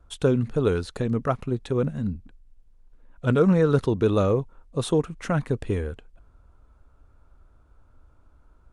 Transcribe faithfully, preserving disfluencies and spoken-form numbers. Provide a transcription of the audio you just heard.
stone pillars came abruptly to an end, and only a little below a sort of track appeared.